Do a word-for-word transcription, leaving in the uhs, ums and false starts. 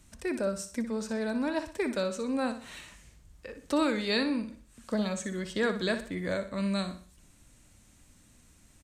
tetas, tipo, se agrandó las tetas, onda, todo bien con la cirugía plástica, onda.